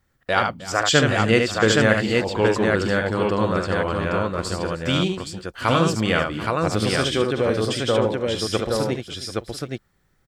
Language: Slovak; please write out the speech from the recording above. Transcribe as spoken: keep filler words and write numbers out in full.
Ja začnem hneď, bez nejakých okolkov, bez nejakého toho naťahovania. Ty, chalan z Mijavy, a to som sa ešte od teba aj dočítal, že si do posledných